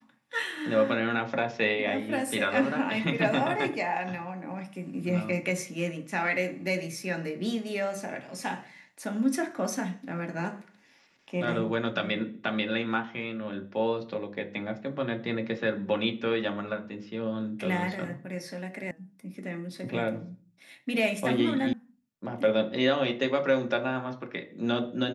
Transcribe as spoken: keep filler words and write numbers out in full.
Le voy a poner una frase Una ahí frase, inspiradora. ajá, inspiradora y ya, no, no, es que, y es que, No. que sí, edit- saber e- de edición de vídeos, saber, o sea, son muchas cocas, la verdad, que Claro, le... bueno, también, también la imagen o el post o lo que tengas que poner tiene que ser bonito, llamar la atención, todo eso, Claro, ¿no? por eso la creatividad, tienes que tener mucha creatividad. Claro. Mira, Oye, estamos y, hablando... ah, perdón, y, no, y te iba a preguntar nada más porque no, no